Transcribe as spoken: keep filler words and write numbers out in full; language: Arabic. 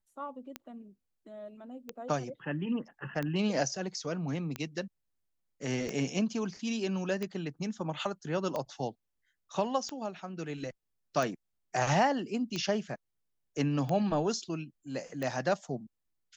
صعب جدا. آه، المناهج بتاعتها طيب رخمة. خليني خليني اسالك سؤال مهم جدا. انت قلتي لي ان ولادك الاثنين في مرحله رياض الاطفال خلصوها الحمد لله. طيب هل انت شايفه ان هم وصلوا ل- لهدفهم